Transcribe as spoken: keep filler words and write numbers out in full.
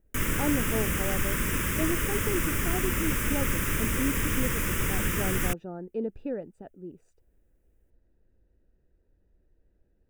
On the whole, however, there was something decidedly sluggish and insignificant about Jean Valjean, in appearance at least.